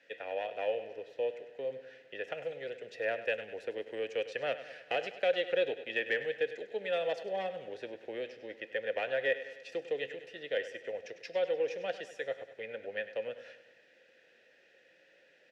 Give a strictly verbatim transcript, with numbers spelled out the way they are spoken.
나와, 나옴으로써 조금 이제 상승률은 좀 제한되는 모습을 보여주었지만 아직까지 그래도 이제 매물대를 조금이나마 소화하는 모습을 보여주고 있기 때문에 만약에 지속적인 쇼티지가 있을 경우 즉 추가적으로 슈마시스가 갖고 있는 모멘텀은